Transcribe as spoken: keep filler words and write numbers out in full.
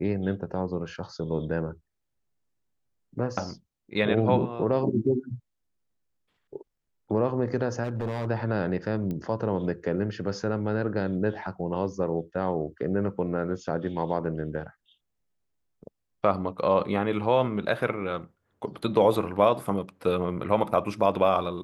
ايه ان انت تعذر الشخص اللي قدامك فاهم بس. يعني اللي و- هو ورغم كده ورغم كده ساعات بنقعد احنا يعني فاهم فترة ما بنتكلمش، بس لما نرجع نضحك ونهزر وبتاع وكأننا كنا لسه قاعدين مع بعض من امبارح. فاهمك اه، يعني اللي هو من الاخر آه، بتدوا عذر لبعض، فما بت... اللي هو ما بتعدوش بعض بقى على